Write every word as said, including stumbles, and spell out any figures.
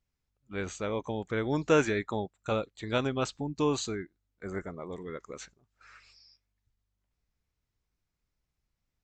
Les hago como preguntas y ahí como cada, quien gane más puntos eh, es el ganador de la clase, ¿no?